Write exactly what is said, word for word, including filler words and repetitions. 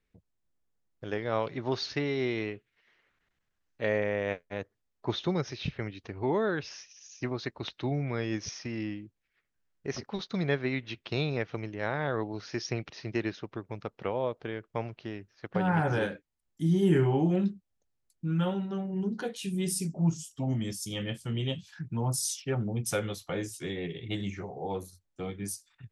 É legal. E você é, é, costuma assistir filme de terror? Se você costuma, esse esse costume, né, veio de quem? É familiar? Ou você sempre se interessou por conta própria? Como que você pode me dizer? Cara, eu não, não, nunca tive esse costume, assim. A minha família não assistia muito, sabe? Meus pais é, religiosos, então eles